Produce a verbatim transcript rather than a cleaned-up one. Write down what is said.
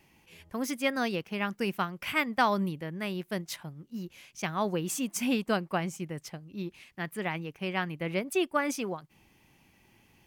同时间呢，也可以让对方看到你的那一份诚意，想要维系这一段关系的诚意，那自然也可以让你的人际关系往